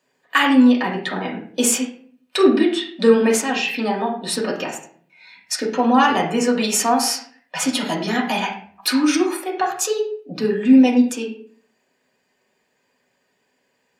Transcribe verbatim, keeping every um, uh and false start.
aligné avec toi-même. Et c'est tout le but de mon message finalement de ce podcast. Parce que pour moi, la désobéissance, bah, si tu regardes bien, elle a toujours fait partie de l'humanité.